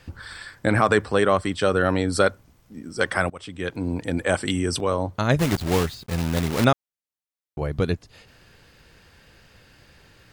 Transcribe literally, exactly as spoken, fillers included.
and how they played off each other. I mean, is that is that kind of what you get in, in F E as well? I think it's worse in many ways. Not way, but it's